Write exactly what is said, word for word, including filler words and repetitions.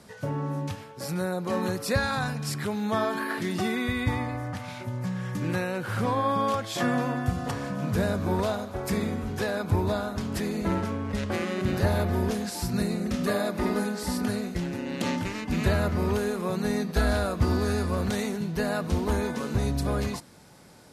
З неба летять комахи, їх не хочу. Де була ти, де була ти, де були сни, де були сни, де були вони, де були вони, де були вони твої